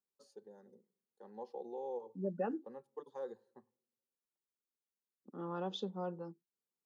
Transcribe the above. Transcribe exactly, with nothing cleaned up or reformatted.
ممثل يعني كان ما شاء الله ده بجد؟ فنان في كل حاجة. أنا ما أعرفش الحوار ده.